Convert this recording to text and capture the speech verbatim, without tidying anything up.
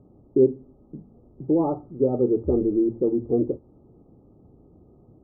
it blocks GABA to some degree, so we tend to